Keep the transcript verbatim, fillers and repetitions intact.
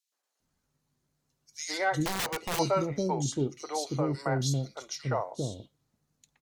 The act covered not only books, but also maps and charts.